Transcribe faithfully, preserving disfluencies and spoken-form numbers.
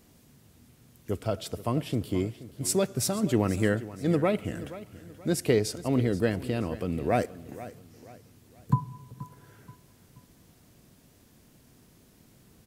You'll touch the function key and select the sound you want to hear in the right hand. In this case, I want to hear a grand piano up on the right.